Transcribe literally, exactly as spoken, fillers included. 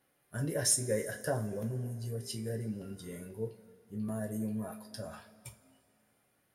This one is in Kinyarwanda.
andi asigaye atangwa n'Umujyi wa Kigali mu ngengo y'imari y'umwaka utaha